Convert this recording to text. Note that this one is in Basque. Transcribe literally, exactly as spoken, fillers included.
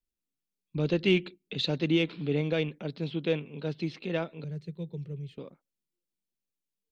Batetik, esatariek beren gain hartzen zuten gas hizkera garatzeko konpromisoa.